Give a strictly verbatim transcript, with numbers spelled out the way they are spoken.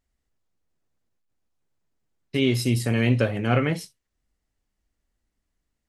Sí, sí, son eventos enormes.